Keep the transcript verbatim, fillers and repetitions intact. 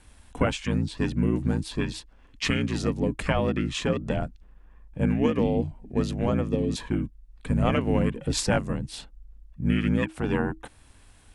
questions, his movements, his changes of locality showed that, and Woodhull was one of those who cannot avoid a severance, needing it for their